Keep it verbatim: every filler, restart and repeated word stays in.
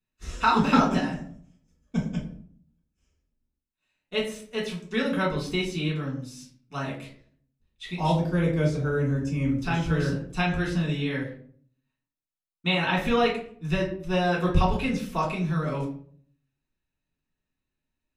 How about that? it's it's really incredible. Stacey Abrams, like she, all the credit goes to her and her team. Time sure. person, time person of the year. Man, I feel like the the Republicans fucking her over.